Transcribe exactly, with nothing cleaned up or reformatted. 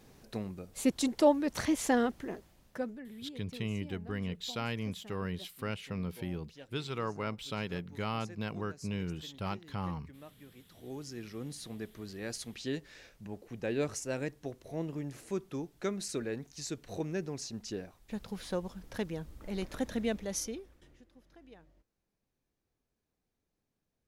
tombe. C'est une tombe très simple. Continue to bring exciting stories fresh from the field. Visit our website at god network news dot com. Quelques marguerites roses et jaunes sont déposées à son pied. Beaucoup d'ailleurs s'arrêtent pour prendre une photo, comme Solène qui se promenait dans le cimetière. Je la trouve sobre, très bien. Elle est très très bien placée. Je trouve très bien.